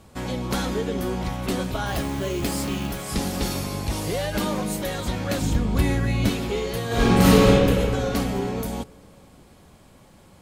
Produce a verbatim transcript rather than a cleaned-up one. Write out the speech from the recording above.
In my living room, feel the fireplace heat. Head on upstairs and rest your weary head.